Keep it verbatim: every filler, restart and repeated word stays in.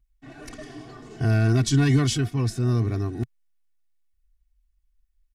E, znaczy najgorszy w Polsce, no dobra, no.